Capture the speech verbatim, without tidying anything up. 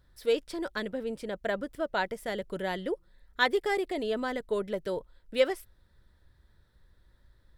స్వేచ్ఛను అనుభవించిన ప్రభుత్వ పాఠశాల కుర్రాళ్ళు, అధికారిక నియమాల కోడ్లతో వ్యవస్.